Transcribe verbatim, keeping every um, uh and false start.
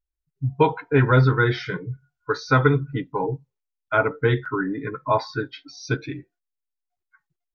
Book a reservation for seven people at a bakery in Osage City